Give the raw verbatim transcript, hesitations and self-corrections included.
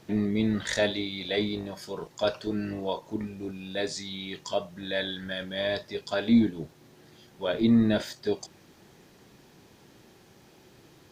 من خليلين فرقة وكل الذي قبل الممات قليل وإن افتقار